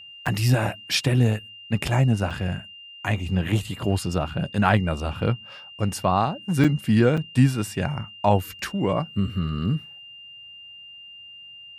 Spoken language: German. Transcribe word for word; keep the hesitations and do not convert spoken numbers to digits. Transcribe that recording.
An dieser Stelle eine kleine Sache, eigentlich eine richtig große Sache, in eigener Sache. Und zwar sind wir dieses Jahr auf Tour. Mhm.